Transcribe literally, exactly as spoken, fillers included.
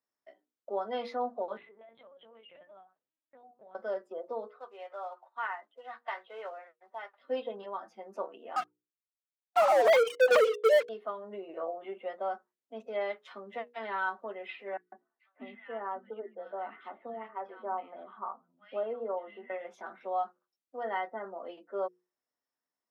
国内生活时间久，就会觉得生活的节奏特别的快，就是感觉有人在推着你往前走一样。地方旅游，我就觉得那些城镇呀，或者是城市啊，就会觉得还生活还比较美好。我也有就是想说，未来在某一个